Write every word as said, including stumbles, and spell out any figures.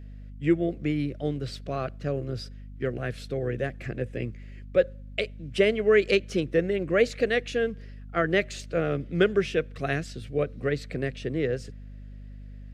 You won't be on the spot telling us your life story, that kind of thing. But January eighteenth, and then Grace Connection, our next uh, membership class is what Grace Connection is.